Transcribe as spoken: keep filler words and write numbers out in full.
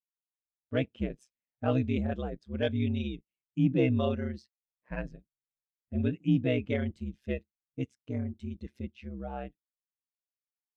Brake kits, L E D headlights, whatever you need, eBay Motors has it. And with eBay Guaranteed Fit, it's guaranteed to fit your ride.